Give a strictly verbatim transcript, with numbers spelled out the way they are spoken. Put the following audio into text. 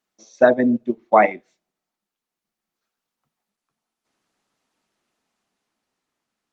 seven to five.